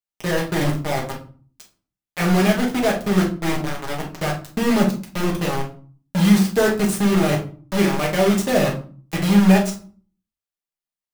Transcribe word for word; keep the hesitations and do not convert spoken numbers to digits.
their grandfather. And whenever he got too much grandfather, got too much attention, you start to see, like, you know, like I always said, if you met